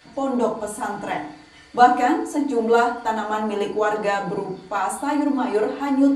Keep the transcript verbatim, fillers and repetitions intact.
pondok pesantren. Bahkan sejumlah tanaman milik warga berupa sayur mayur hanyut